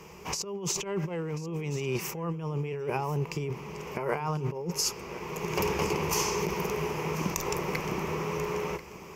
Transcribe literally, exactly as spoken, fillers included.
So we'll start by removing the four millimeter Allen key or Allen bolts.